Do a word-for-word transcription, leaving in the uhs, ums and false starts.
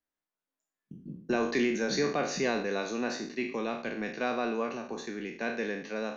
La utilització parcial de la zona citrícola permetrà avaluar la possibilitat de l'entrada